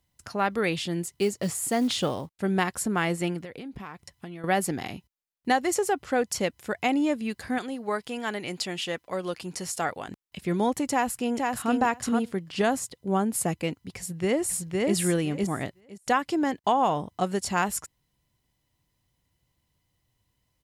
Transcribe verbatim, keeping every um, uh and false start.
collaborations is essential for maximizing their impact on your resume. Now, this is a pro tip for any of you currently working on an internship or looking to start one. If you're multitasking, tasking, come back to me for just one second because this, this is really important. Is, is document all of the tasks